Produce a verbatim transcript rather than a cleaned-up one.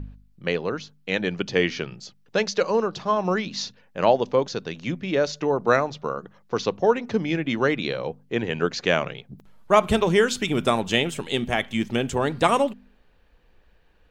mailers, and invitations. Thanks to owner Tom Reese and all the folks at the U P S Store Brownsburg for supporting community radio in Hendricks County. Rob Kendall here, speaking with Donald James from Impact Youth Mentoring. Donald,